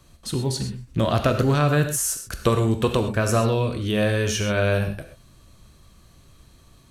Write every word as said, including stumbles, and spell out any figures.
Súhlasím. No a tá druhá vec, ktorú toto ukázalo, je, že